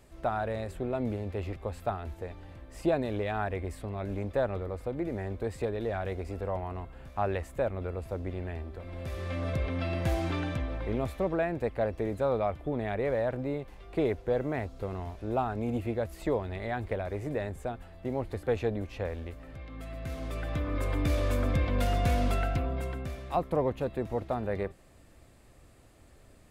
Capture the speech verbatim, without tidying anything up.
stare sull'ambiente circostante, sia nelle aree che sono all'interno dello stabilimento e sia delle aree che si trovano all'esterno dello stabilimento. Il nostro plant è caratterizzato da alcune aree verdi che permettono la nidificazione e anche la residenza di molte specie di uccelli. Altro concetto importante che